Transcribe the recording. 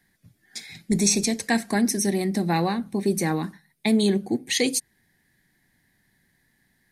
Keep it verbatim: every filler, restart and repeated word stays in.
Gdy się ciotka w końcu zorientowała, powiedziała: — Emilku, przyjdź